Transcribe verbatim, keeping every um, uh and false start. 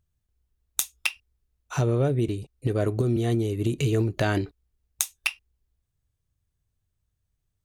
Aba babiri nibaruga omu myanya ebiri ey'omutaano.